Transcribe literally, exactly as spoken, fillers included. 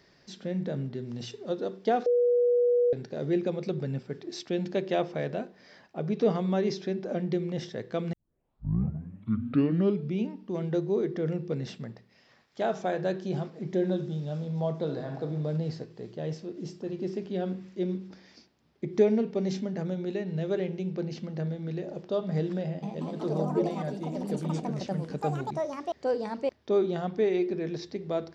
Strength term diminish. और अब क्या स्ट्रेंथ का, अवेल का मतलब बेनिफिट, स्ट्रेंथ का क्या फ़ायदा? अभी तो हमारी स्ट्रेंथ अनडिमिनिश्ड है, कम नहीं। Eternal being to undergo eternal punishment. क्या फ़ायदा कि हम इटर्नल बीइंग, हम इमॉर्टल है, हम कभी मर नहीं सकते। क्या इस इस तरीके से कि हम इम इटर्नल पनिशमेंट हमें मिले, नेवर एंडिंग पनिशमेंट हमें मिले। अब तो हम हेल में हैं, हेल में तो होप भी नहीं आती है कि कभी ये पनिशमेंट खत्म होगी। तो यहाँ पे तो यहाँ पे एक रियलिस्टिक बात